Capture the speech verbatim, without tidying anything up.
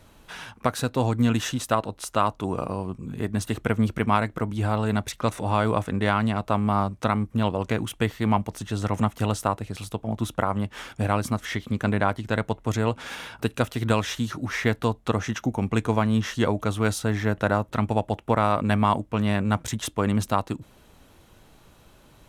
Pak se to hodně liší stát od státu. Jedny z těch prvních primárek probíhaly například v Ohiu a v Indiáně a tam Trump měl velké úspěchy. Mám pocit, že zrovna v těchto státech, jestli si to pamatuju správně, vyhráli snad všichni kandidáti, které podpořil. Teďka v těch dalších už je to trošičku komplikovanější a ukazuje se, že teda Trumpova podpora nemá úplně napříč Spojenými státy